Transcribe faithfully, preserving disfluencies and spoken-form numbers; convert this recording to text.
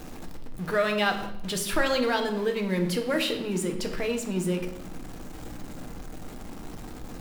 growing up just twirling around in the living room, to worship music, to praise music.